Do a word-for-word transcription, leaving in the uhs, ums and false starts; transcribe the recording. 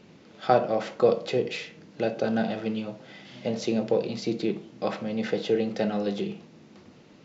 Heart of God Church Lantana Avenue and Singapore Institute of Manufacturing Technology